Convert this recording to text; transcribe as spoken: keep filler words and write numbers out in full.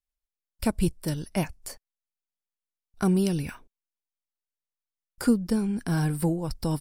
Kapitel ett. Amelia. Kudden är våt av